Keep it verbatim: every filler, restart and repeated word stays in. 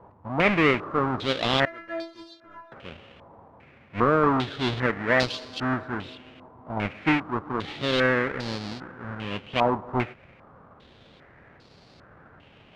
A number of things are odd about this gospel. Those who have washed Jesus' uh, feet with their hair and, and applied perfume